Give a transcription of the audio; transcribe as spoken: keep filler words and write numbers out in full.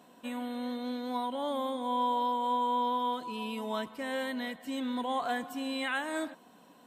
ورائي وكانت امرأتي عاقرا